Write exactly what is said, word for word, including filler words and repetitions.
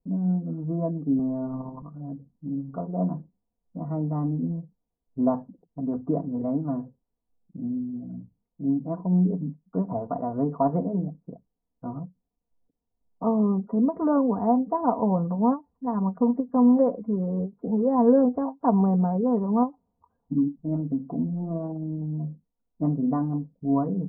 Ừ, mình viên thì ờ, có lẽ là sẽ hay ra những luật và điều kiện gì đấy mà ừ, ừ, em không nghĩ có thể gọi là gây khó dễ gì ạ. Đó. Ờ, cái mức lương của em chắc là ổn đúng không? Làm một công ty công nghệ thì chị nghĩ là lương chắc tầm mười mấy rồi đúng không? Ừ, em thì cũng ờ, em thì đang năm cuối thì